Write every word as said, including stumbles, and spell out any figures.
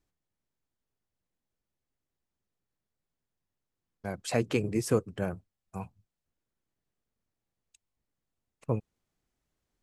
แบบใช้เก่งที่สุดแบบเนาะผม